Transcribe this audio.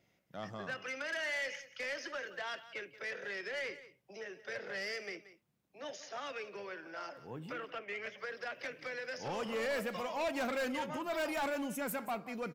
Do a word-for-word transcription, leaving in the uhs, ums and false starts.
Ajá. La primera es que es verdad que el P R D ni el P R M no saben gobernar. Oye. Pero también es verdad que el P L D... Oye, ese, pero, oye, renu tú deberías renunciar a ese partido.